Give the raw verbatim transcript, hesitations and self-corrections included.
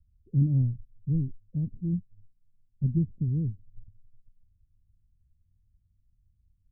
And I, wait, actually, I guess there is.